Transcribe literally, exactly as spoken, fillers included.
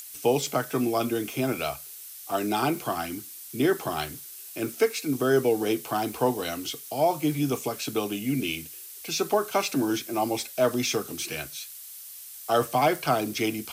full-spectrum lender in Canada, our non-prime, near-prime, and fixed and variable rate prime programs all give you the flexibility you need to support customers in almost every circumstance. Our five-time J D